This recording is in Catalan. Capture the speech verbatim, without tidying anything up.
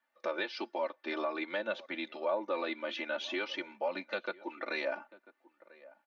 vertader suport i l'aliment espiritual de la imaginació simbòlica que conrea.